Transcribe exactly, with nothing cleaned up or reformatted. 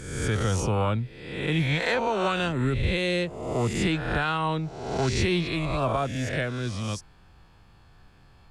and so on. And if you ever want to repair or take down or change anything about these cameras, you must